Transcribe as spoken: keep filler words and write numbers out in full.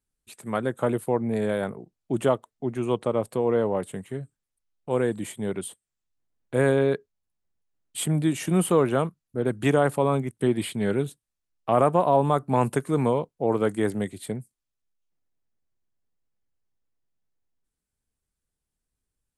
İhtimalle Kaliforniya'ya, yani ucak ucuz o tarafta, oraya var çünkü. Orayı düşünüyoruz. Ee, Şimdi şunu soracağım. Böyle bir ay falan gitmeyi düşünüyoruz. Araba almak mantıklı mı orada gezmek için?